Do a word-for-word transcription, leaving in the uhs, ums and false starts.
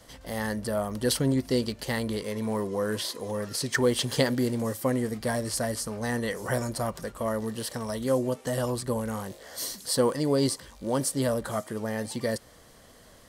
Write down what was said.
And um, just when you think it can't get any more worse, or the situation can't be any more funnier, the guy decides to land it right on top of the car. We're just kind of like, yo, what the hell is going on? So anyways, once the helicopter lands, you guys